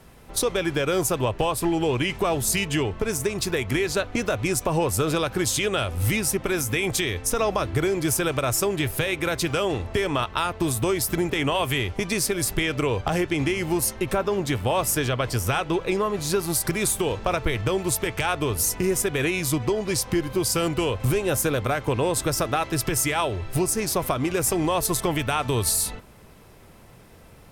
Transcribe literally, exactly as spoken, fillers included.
Sob a liderança do apóstolo Lorico Alcídio, presidente da igreja, e da bispa Rosângela Cristina, vice-presidente. Será uma grande celebração de fé e gratidão. Tema Atos dois, trinta e nove. E disse-lhes Pedro: arrependei-vos e cada um de vós seja batizado em nome de Jesus Cristo para perdão dos pecados e recebereis o dom do Espírito Santo. Venha celebrar conosco essa data especial. Você e sua família são nossos convidados.